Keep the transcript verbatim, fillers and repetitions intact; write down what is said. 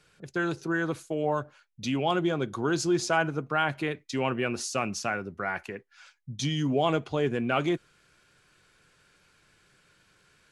if they're the three or the four? Do you want to be on the Grizzlies side of the bracket? Do you want to be on the Suns side of the bracket? Do you want to play the Nuggets?